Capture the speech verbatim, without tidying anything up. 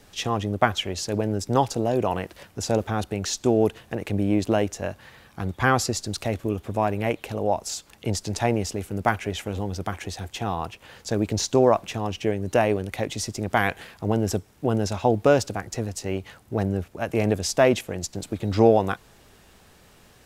charging the batteries, so when there's not a load on it, the solar power is being stored and it can be used later. And the power system's capable of providing eight kilowatts instantaneously from the batteries for as long as the batteries have charge. So we can store up charge during the day when the coach is sitting about, and when there's a, when there's a whole burst of activity, when the, at the end of a stage for instance, we can draw on that